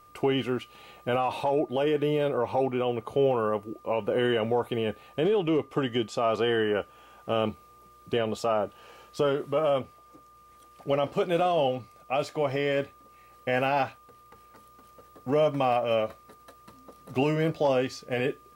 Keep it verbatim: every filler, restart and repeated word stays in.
tweezers, and I'll hold, lay it in or hold it on the corner of, of the area I'm working in, and it'll do a pretty good size area um, down the side. So but um, when I'm putting it on, I just go ahead and I rub my uh, glue in place, and it